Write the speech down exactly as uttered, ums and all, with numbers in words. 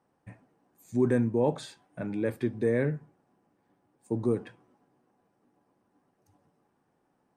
wooden box and left it there for good.